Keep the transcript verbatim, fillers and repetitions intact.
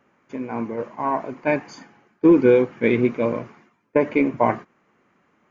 Engine numbers are attached to the vehicle backing part.